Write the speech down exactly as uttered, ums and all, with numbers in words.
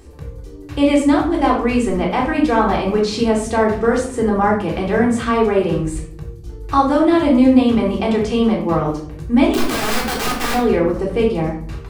It is not without reason that every drama in which she has starred bursts in the market and earns high ratings. Although not a new name in the entertainment world, many people are familiar with the figure.